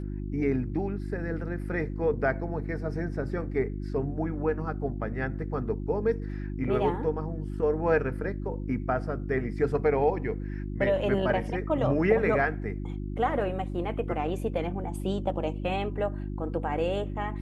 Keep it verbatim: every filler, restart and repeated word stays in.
y el dulce del refresco da como que esa sensación que son muy buenos acompañantes cuando comes y luego Mira. tomas un sorbo de refresco y pasa delicioso. Pero oye, Pero me, me el parece refresco lo, muy lo, elegante. Claro, imagínate por ahí si tenés una cita, por ejemplo, con tu pareja